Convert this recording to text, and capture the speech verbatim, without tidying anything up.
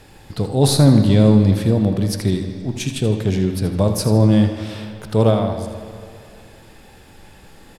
To osemdielny film o britskej učiteľke žijúcej v Barcelone, ktorá